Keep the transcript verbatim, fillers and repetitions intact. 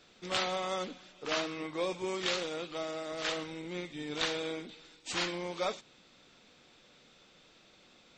من رنگ و بوی غم میگیره تو غفلت